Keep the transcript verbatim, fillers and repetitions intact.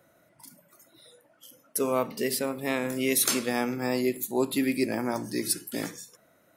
तो आप देख सकते हैं ये इसकी रैम है, ये फोर जी बी की रैम है, आप देख सकते हैं।